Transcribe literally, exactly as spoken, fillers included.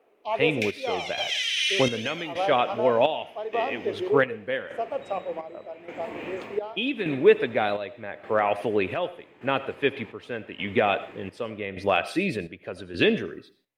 pain was so bad. When the numbing shot wore off, it was grin and bear it. Even with a guy like Matt Corral fully healthy, not the fifty percent that you got in some games last season because of his injuries,